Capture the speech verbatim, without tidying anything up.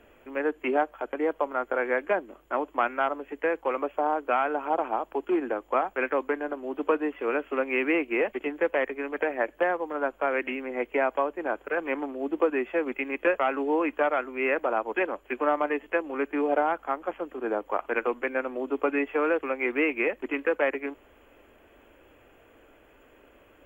Kilometre තිහක් හතළිහක් පමණ අතරගයක් ගන්නවා. නමුත් මන්නාරම සිට කොළඹ සහ ගාල්ල හරහා පොතුවිල් දක්වා පෙරට ඔබෙන් යන මූදු ප්‍රදේශවල සුළඟේ වේගය විටින්ට පැයට කිලෝමීටර් හැත්තෑ පමණ දක්වා වැඩි වීමේ හැකියාව පවතින අතර මෙම මූදු ප්‍රදේශ විටින්ට රළු හෝ ඉතා රළු වේ බලාපොරොත්තු වෙනවා. ත්‍රිකුණාමලයේ සිට මුලතිව් හරහා කංකසන්තුර දක්වා පෙරට ඔබෙන් යන මූදු ප්‍රදේශවල සුළඟේ වේගය විටින්ට පැයට